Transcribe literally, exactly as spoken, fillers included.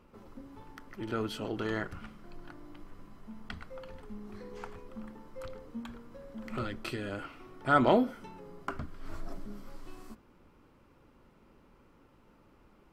Reload's all there. Like uh, ammo.